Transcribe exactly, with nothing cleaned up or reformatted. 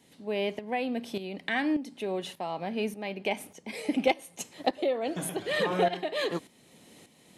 with Ray McCune and George Farmer, who's made a guest guest appearance.